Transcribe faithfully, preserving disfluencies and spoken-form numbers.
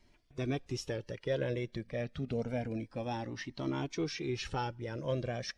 De megtiszteltek jelenlétükkel Tudor Veronika városi tanácsos és Fábián András